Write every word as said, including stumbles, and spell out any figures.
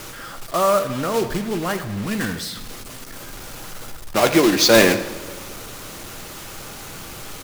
Uh, no, people like winners. No, I get what you're saying.